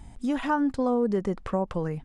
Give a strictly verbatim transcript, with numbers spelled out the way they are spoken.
You haven't loaded it properly.